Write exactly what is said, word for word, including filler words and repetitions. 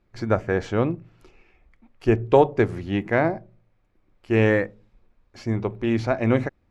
εξήντα θέσεων και τότε βγήκα και συνειδητοποίησα, ενώ είχα